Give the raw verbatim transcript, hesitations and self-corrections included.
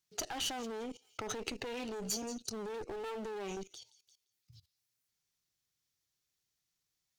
acharné pour récupérer les dîmes tombés aux mains de Laïc.